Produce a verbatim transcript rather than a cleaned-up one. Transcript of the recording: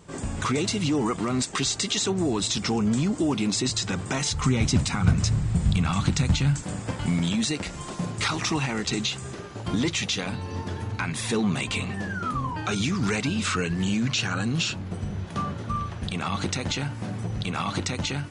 Creative Europe runs prestigious awards to draw new audiences to the best creative talent in architecture, music, cultural heritage, literature, and filmmaking. Are you ready for a new challenge? In architecture, in architecture,